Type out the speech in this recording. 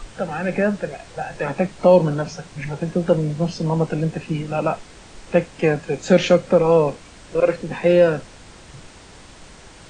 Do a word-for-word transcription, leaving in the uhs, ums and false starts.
انت معانا كده انت لا انت محتاج تطور من نفسك، مش محتاج تفضل من نفس النمط اللي انت فيه، لا لا محتاج تسيرش اكتر. اه تغير افتتاحيه